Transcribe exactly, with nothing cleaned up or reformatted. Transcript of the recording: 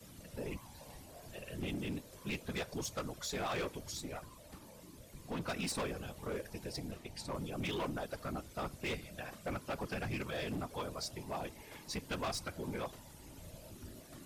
niin, niin liittyviä kustannuksia, ajoituksia, kuinka isoja nämä projektit esimerkiksi on ja milloin näitä kannattaa tehdä. Kannattaako tehdä hirveän ennakoivasti vai sitten vasta kun jo